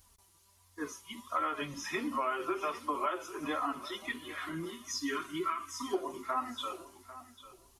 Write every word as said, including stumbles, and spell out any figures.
Es gibt allerdings Hinweise, dass bereits in der Antike die Phönizier die Azoren kannten.